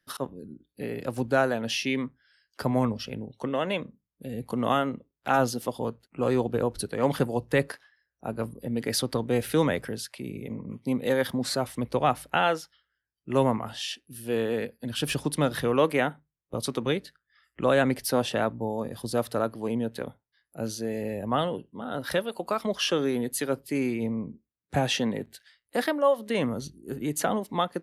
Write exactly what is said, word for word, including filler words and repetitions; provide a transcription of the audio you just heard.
עבודה לאנשים כמונו, שהיינו קולנוענים. קולנוען, אז לפחות, לא היו הרבה אופציות. היום חברות טק, אגב, הן מגייסות הרבה פילממייקרס, כי הם נותנים ערך מוסף מטורף. אז, לא ממש. ואני חושב שחוץ מארכיאולוגיה, בארצות הברית, לא היה מקצוע שהיה בו אחוזי אבטלה גבוהים יותר. אז אמרנו, מה, חבר'ה כל כך מוכשרים, יצירתיים, passionate, איך הם לא עובדים? אז יצרנו מרקט